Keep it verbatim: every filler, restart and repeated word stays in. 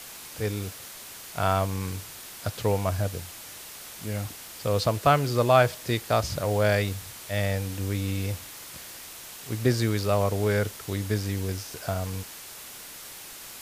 till um, a trauma happen. Yeah. So sometimes the life take us away, and we we busy with our work. We busy with um,